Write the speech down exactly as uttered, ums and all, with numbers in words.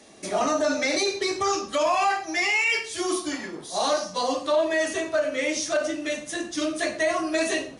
One of the many people God may choose to use. और बहुतों में से परमेश्वर जिनमें से चुन सकते हैं उनमें से